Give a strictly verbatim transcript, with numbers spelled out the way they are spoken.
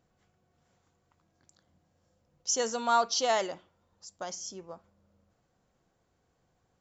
все замолчали спасибо